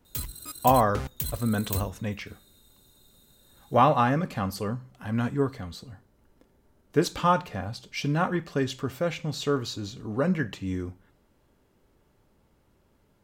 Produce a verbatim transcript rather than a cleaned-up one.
are of a mental health nature. While I am a counselor, I am not your counselor. This podcast should not replace professional services rendered to you